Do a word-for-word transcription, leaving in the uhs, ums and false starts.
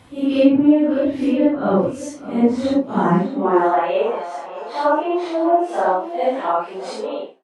He gave me a good feed of oats and stood by while I ate it, talking to himself and talking to me.